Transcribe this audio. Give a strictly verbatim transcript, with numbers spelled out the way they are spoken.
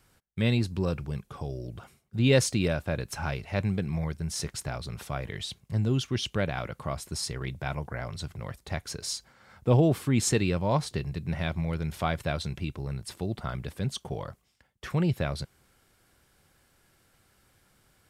Manny's blood went cold. The S D F at its height hadn't been more than six thousand fighters, and those were spread out across the serried battlegrounds of North Texas. The whole free city of Austin didn't have more than five thousand people in its full-time defense corps. twenty thousand